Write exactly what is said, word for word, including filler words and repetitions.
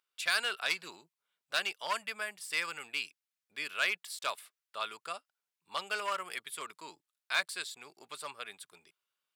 Channel ఐదు దాని on demand సేవ నుండి ది రైట్ స్టఫ్ తాలూకా మంగళవారం ఎపిసోడ్కు యాక్సెస్ను ఉపసంహరించుకుంది.